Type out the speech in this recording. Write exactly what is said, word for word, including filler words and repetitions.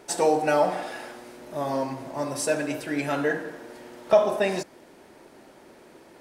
Stove now um, on the seventy-three hundred. A couple things.